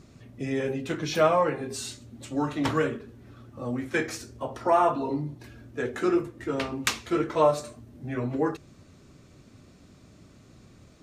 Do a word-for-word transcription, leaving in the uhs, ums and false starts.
and he took a shower, and it's, it's working great. Uh, we fixed a problem that could have um, could have cost you know more.